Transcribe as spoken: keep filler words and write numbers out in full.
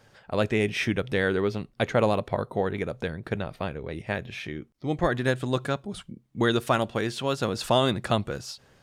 I like they had to shoot up there. There wasn't. I tried a lot of parkour to get up there and could not find a way. You had to shoot. The one part I did have to look up was where the final place was. I was following the compass,